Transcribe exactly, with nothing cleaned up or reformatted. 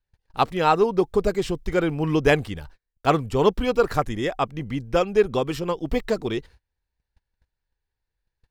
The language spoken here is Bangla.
আপনি আদৌ দক্ষতাকে সত্যিকারের মূল্য দেন কিনা, কারণ জনপ্রিয়তার খাতিরে আপনি বিদ্বানদের গবেষণা উপেক্ষা করে